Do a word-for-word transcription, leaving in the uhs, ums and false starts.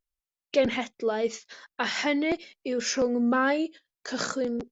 genhedlaeth, a hynny yw rhwng Mai, cychwyn